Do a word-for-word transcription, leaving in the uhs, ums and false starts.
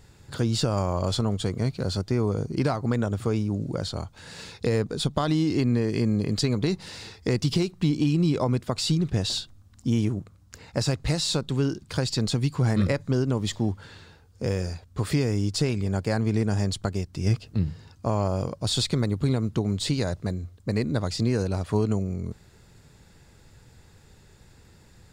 kriser og sådan nogle ting, ikke? Altså, det er jo et af argumenterne for E U. Altså. Så bare lige en, en, en ting om det. De kan ikke blive enige om et vaccinepas i E U. Altså et pas, så du ved, Christian, så vi kunne have en mm. app med, når vi skulle øh, på ferie i Italien og gerne ville ind og have en spaghetti, ikke? Mm. Og, og så skal man jo på en eller anden måde dokumentere, at man, man enten er vaccineret eller har fået nogle